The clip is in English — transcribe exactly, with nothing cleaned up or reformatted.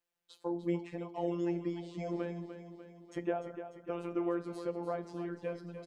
For we can only be human together. Those are the words of civil rights leader Desmond